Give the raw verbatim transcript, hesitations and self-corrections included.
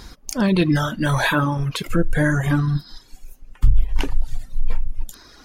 I did not know how to prepare him.